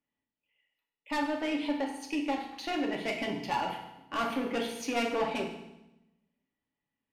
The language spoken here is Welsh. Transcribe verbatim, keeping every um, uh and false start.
Cafodd ei haddysgu gartref yn y lle cyntaf a trwy gyrsiau gohew.